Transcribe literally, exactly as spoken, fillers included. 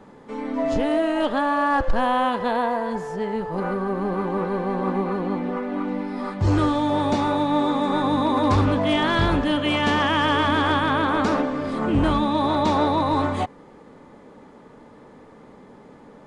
Je repars à zéro. Non, rien de rien. Non.